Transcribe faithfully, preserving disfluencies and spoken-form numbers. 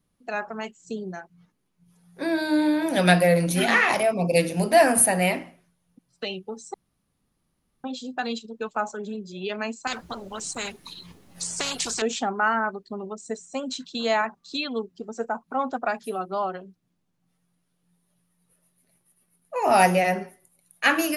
trata medicina. Hum, é uma grande área, é uma grande mudança, né? Cem por cento diferente do que eu faço hoje em dia, mas sabe quando você sente o seu chamado, quando você sente que é aquilo, que você está pronta para aquilo agora? Olha, amiga,